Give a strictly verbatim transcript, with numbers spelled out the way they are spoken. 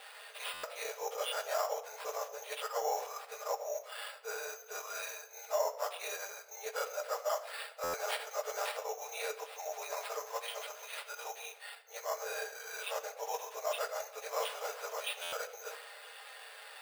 Takie ogłaszania o tym, co nas będzie czekało w tym roku, były no takie niepewne, prawda? Natomiast, natomiast ogólnie podsumowując rok dwa tysiące dwudziesty drugi, nie mamy żadnych powodów do narzekań, ponieważ realizowaliśmy szereg inwestycji.